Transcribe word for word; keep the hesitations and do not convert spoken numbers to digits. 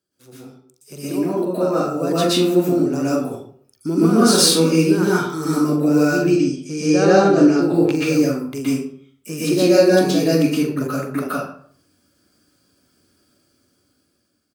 erina okukoba obwa kivuvu mu bulago. Mu maaso erina amagulu abiri era nga nago geeyawudde, ekiraga nti erabika eddukadduka.